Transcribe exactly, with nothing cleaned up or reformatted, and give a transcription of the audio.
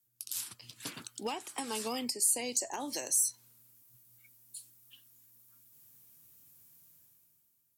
What am I going to say to Elvis?